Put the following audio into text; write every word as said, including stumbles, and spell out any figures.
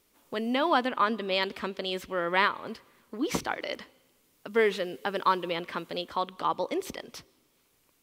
When no other on-demand companies were around, we started a version of an on-demand company called Gobble Instant.